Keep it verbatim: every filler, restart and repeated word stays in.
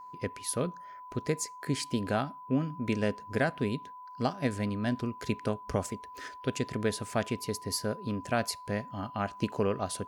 episod, puteți câștiga un bilet gratuit la evenimentul Crypto Profit. Tot ce trebuie să faceți este să intrați pe articolul asociat